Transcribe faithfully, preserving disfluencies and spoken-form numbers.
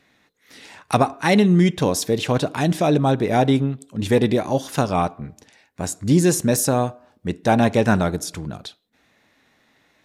Aber einen Mythos werde ich heute ein für alle Mal beerdigen und ich werde dir auch verraten, was dieses Messer mit deiner Geldanlage zu tun hat.